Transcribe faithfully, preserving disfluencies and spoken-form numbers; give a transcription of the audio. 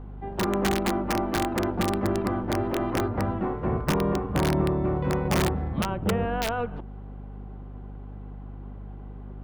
My gal